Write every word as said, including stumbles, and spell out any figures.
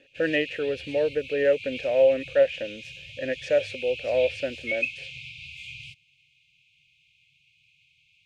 Her nature was morbidly open to all impressions, inaccessible to all sentiments.